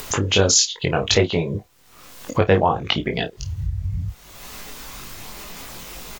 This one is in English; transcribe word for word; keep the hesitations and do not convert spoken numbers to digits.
from just, you know, taking what they want and keeping it.